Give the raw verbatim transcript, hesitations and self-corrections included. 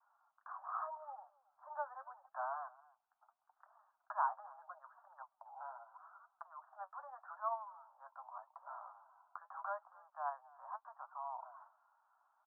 가만히 생각을 해보니까 그 안에 있는 건 욕심이었고 그 욕심의 뿌리는 두려움이었던 것 같아요. 그 두 가지가 이제 합해져서